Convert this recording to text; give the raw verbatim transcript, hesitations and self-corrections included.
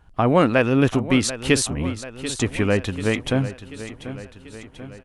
I won't let the little beast kiss me, stipulated Victor.